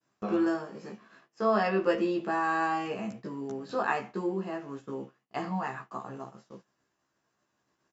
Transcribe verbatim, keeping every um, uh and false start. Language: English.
popular is it so everybody buy and do so I do have also at home I got a lot also